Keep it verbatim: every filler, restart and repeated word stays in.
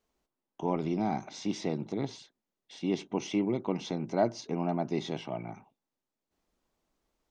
Coordinar sis centres, si és possible concentrats en una mateixa zona.